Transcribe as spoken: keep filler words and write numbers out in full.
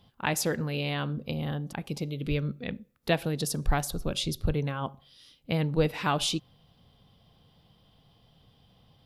I certainly am. And I continue to be definitely just impressed with what she's putting out and with how she